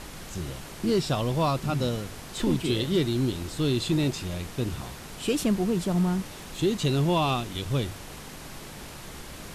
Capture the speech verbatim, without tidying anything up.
是的，越小的话，他的触觉越灵敏，所以训练起来更好。学前不会教吗？学前的话也会。